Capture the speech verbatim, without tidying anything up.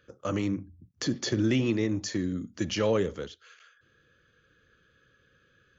I mean, to, to lean into the joy of it.